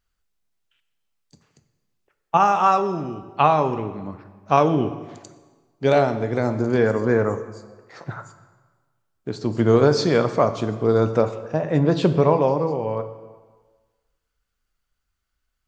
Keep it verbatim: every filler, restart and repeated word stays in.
Ah, Au, Aurum, Au, grande, grande, vero, vero. Che stupido. Eh sì, era facile poi in realtà. Eh, e invece però l'oro